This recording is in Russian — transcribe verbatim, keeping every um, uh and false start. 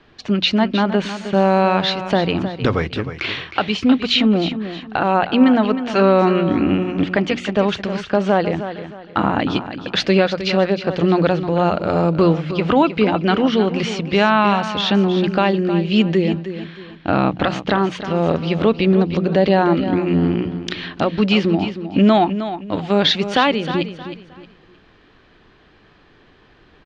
что начинать надо с Швейцарии. Давайте. Объясню почему. Именно вот в контексте того, что вы сказали, что я как человек, который много раз была, был в Европе, обнаружила для себя совершенно уникальные виды пространства в Европе именно благодаря буддизму. Но в Швейцарии...